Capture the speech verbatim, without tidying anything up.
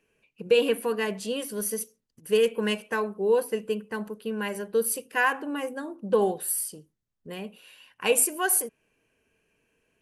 E bem refogadinhos, vocês vê como é que tá o gosto, ele tem que estar um pouquinho mais adocicado, mas não doce, né? Aí se você